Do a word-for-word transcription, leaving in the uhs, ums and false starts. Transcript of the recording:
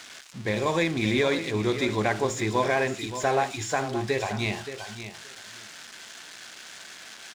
Berrogei milioi eurotik gorako zigorraren itzala izan dute gainea.